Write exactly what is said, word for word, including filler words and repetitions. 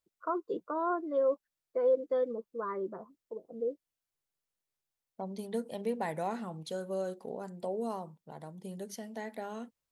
con chỉ có nêu cho em tên một vài bài hát của bạn đi. Đông Thiên Đức, em biết bài Đóa Hồng Chơi Vơi của anh Tú không? Là Đông Thiên Đức sáng tác đó.